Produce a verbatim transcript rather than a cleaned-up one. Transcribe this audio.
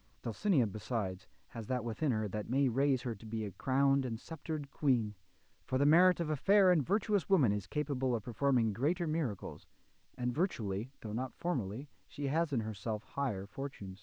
Dulcinea, besides, has that within her that may raise her to be a crowned and sceptred queen, for the merit of a fair and virtuous woman is capable of performing greater miracles, and virtually, though not formally, she has in herself higher fortunes.